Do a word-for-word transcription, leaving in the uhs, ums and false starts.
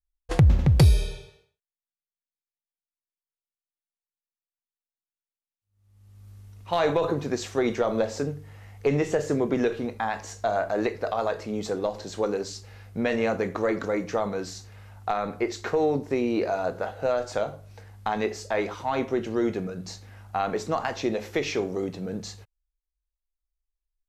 Hi, welcome to this free drum lesson. In this lesson we'll be looking at uh, a lick that I like to use a lot, as well as many other great, great drummers. Um, it's called the, uh, the Hurter, and it's a hybrid rudiment. Um, it's not actually an official rudiment.